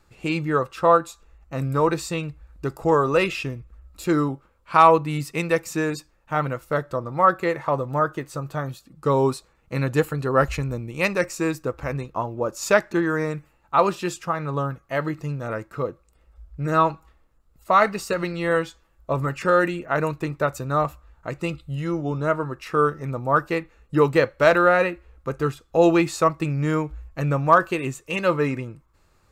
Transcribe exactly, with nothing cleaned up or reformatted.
behavior of charts and noticing the correlation to how these indexes have an effect on the market, how the market sometimes goes in a different direction than the indexes depending on what sector you're in. I was just trying to learn everything that I could. Now, five to seven years of maturity, I don't think that's enough. I think you will never mature in the market. You'll get better at it, but there's always something new, and the market is innovating